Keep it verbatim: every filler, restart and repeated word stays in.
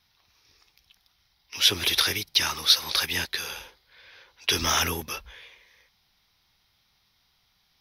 Nous sommes venus très vite car nous savons très bien que demain à l'aube,